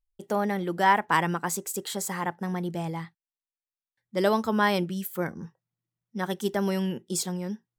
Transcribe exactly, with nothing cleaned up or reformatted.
ito ng lugar para makasiksik siya sa harap ng manibela. Dalawang kamay and be firm. Nakikita mo yung islang yun?